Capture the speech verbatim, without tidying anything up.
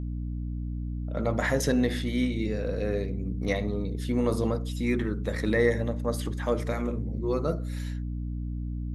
انا بحس ان في آه، يعني في منظمات كتير داخلية هنا في مصر بتحاول تعمل الموضوع ده.